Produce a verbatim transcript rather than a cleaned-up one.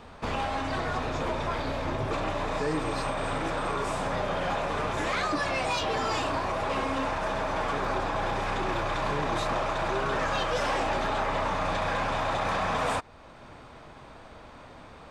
Davis. Now what are they doing? Davis stopped. What are they doing?